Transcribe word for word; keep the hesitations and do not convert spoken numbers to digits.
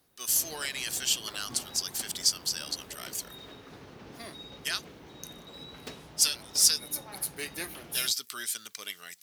before any official announcements, like fifty-some sales on drive-thru. Hmm. Yeah. So, so it's, it's a big difference. There's the proof in the pudding right